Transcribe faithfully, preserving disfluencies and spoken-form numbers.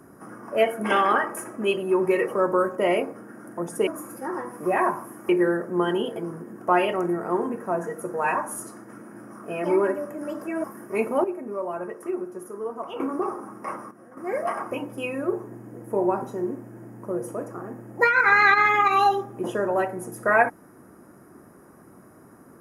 If not, maybe you'll get it for a birthday or save. Yeah, save your money and buy it on your own because it's a blast. And yeah, we want to. You can make your. And Chloe can do a lot of it too with just a little help from her mom. Mm-hmm. Thank you for watching Chloe's Slow Time. Bye. Be sure to like and subscribe.